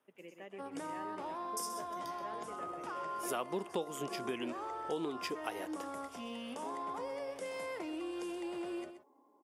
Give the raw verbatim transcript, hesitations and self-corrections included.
Secretario General de la Junta Central de la Organización. Zabur dokuzuncu bölüm onuncu ayet.